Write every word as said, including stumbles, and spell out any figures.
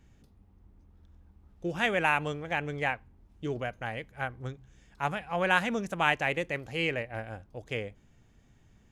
กูให้เวลามึงแล้วกันมึงอยากอยู่แบบไหนอ่ะมึงเอาให้เอาเวลาให้มึงสบายใจได้เต็มที่เลยเออเออโอเค